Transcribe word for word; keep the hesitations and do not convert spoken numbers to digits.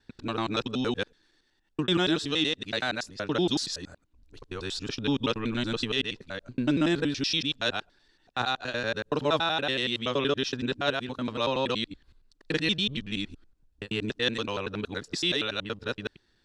non è riuscito a provare e vi voglio prescindere come valori credibili e non la democrazia la mia